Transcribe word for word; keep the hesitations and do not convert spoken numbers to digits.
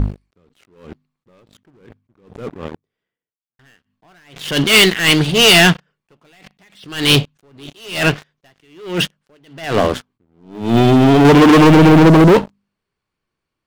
That's right. That's correct. You got that right. Uh, all right. So then I'm here to collect tax money for the ear that you use for the bellows.